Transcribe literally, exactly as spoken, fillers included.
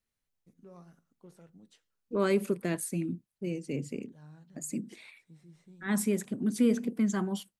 lo va a costar mucho. Lo va a disfrutar, sí, sí, sí, sí, Claro, así. sí, sí, sí. Así es que, sí, es que pensamos